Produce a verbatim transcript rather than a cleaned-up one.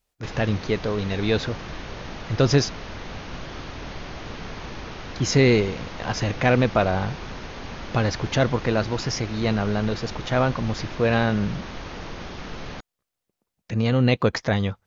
estar inquieto y nervioso. Entonces quise acercarme para, para escuchar, porque las voces seguían hablando, se escuchaban como si fueran... tenían un eco extraño.